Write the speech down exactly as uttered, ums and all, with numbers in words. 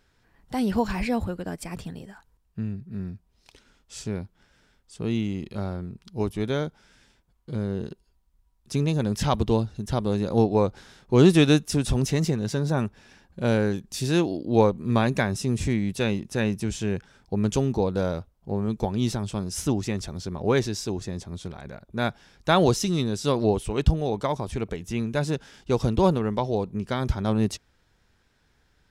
但以后还是要回归到家庭里的。嗯嗯，是，所以嗯、呃，我觉得呃。今天可能差不多，差不多。我我我是觉得，就从浅浅的身上，呃，其实我蛮感兴趣于在在就是我们中国的，我们广义上算四五线城市嘛，我也是四五线城市来的。那当然我幸运的是，我所谓通过我高考去了北京，但是有很多很多人，包括我你刚刚谈到的那些，